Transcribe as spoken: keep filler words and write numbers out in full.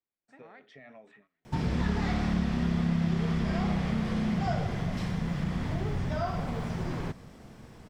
the right. channels.